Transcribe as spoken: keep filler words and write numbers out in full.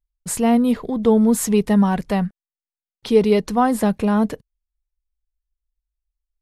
zaposlenih v domu Svete Marte. Kjer je tvoj zaklad,